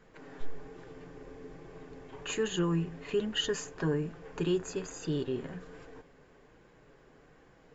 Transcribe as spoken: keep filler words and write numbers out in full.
чужой фильм шестой третья серия